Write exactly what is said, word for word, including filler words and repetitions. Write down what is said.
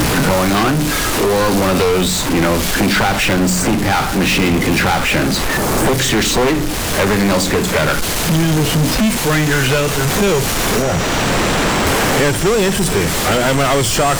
going on, or one of those, you know, contraptions, C PAP machine contraptions. Fix your sleep, everything else gets better. Yeah, there's some teeth grinders out there too. Yeah. Yeah, it's really interesting. I, I mean, I was shocked